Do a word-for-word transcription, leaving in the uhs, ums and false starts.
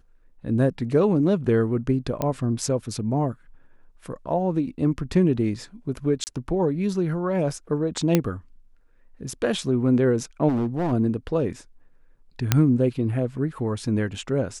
and that to go and live there would be to offer himself as a mark for all the importunities with which the poor usually harass a rich neighbor, especially when there is only one in the place to whom they can have recourse in their distress.